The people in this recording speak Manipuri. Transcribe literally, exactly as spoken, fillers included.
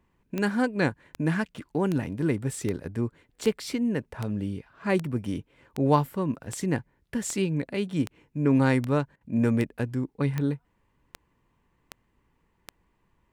ꯅꯍꯥꯛꯅ ꯅꯍꯥꯛꯀꯤ ꯑꯣꯟꯂꯥꯏꯟꯗ ꯂꯩꯕ ꯁꯦꯜ ꯑꯗꯨ ꯆꯦꯛꯁꯤꯟꯅ ꯊꯝꯂꯤ ꯍꯥꯏꯕꯒꯤ ꯋꯥꯐꯝ ꯑꯁꯤꯅ ꯇꯁꯦꯡꯅ ꯑꯩꯒꯤ ꯅꯨꯡꯉꯥꯏꯕ ꯅꯨꯃꯤꯠ ꯑꯗꯨ ꯑꯣꯏꯍꯜꯂꯦ ꯫